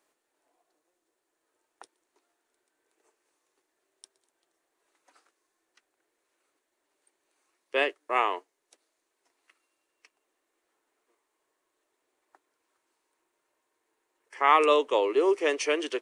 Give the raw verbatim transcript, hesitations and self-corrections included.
Background. Car logo. You can change the